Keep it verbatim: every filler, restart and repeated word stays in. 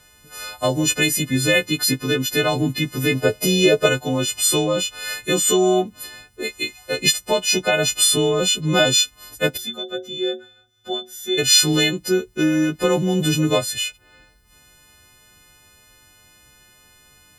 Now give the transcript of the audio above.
alguns princípios éticos e podemos ter algum tipo de empatia para com as pessoas. Eu sou... Isto pode chocar as pessoas, mas a psicopatia pode ser excelente uh, para o mundo dos negócios.